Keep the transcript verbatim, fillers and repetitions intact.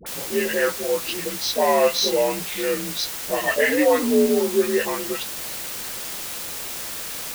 in airports, even spas, salons, gyms, uh, anyone who really understands